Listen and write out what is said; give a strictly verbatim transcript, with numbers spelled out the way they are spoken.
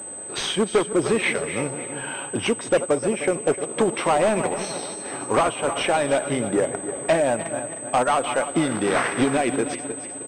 superposition, juxtaposition of two triangles, Russia, China, India, and Russia, India, United States.